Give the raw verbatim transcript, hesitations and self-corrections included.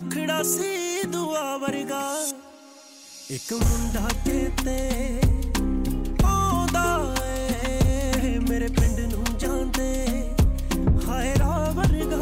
खड़ा सी दुआ वर्गा एक मुंडा कहते आंदा ए मेरे पिंड नूं जांदे हाय रा वर्गा।